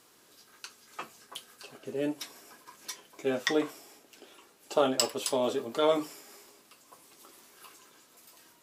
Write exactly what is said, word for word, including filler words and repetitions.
Tuck it in carefully, tighten it up as far as it will go.